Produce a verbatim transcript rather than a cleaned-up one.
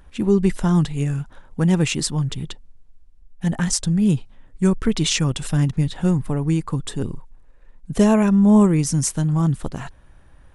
She will be found here whenever she's wanted. And as to me, you're pretty sure to find me at home for a week or two. There are more reasons than one for that.